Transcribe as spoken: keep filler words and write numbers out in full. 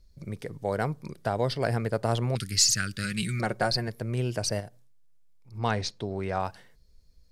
mikä voidaan, tämä voisi olla ihan mitä tahansa muutakin sisältöä, niin ymmärtää sen, että miltä se maistuu ja